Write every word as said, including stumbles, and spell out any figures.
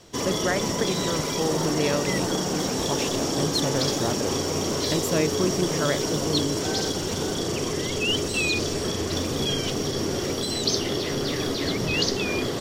The greatest predictor of fall in the elderly is posture and centre of gravity. And so if we can correct the woman's